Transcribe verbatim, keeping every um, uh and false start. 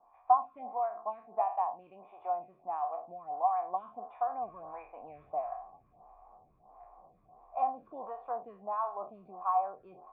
Fox News Lauren Clark is at that meeting. She joins us now with more. Lauren, lots of turnover in recent years there. And the school district is now looking to hire its